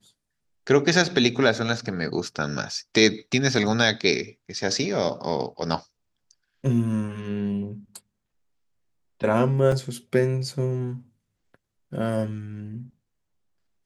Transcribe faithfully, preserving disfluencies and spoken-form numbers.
Creo que esas películas son las que me gustan más. ¿Te, tienes alguna que, que sea así o, o, o no? Mm, Drama, suspenso. am,